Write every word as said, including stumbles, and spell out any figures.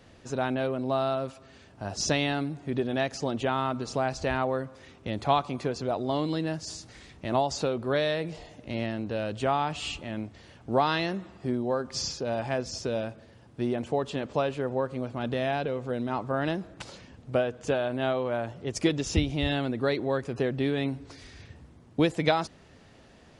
that I know and love. Uh, Sam, who did an excellent job this last hour in talking to us about loneliness. And also Greg and uh, Josh and Ryan, who works, uh, has uh, the unfortunate pleasure of working with my dad over in Mount Vernon. But uh, no, uh, it's good to see him and the great work that they're doing with the gospel.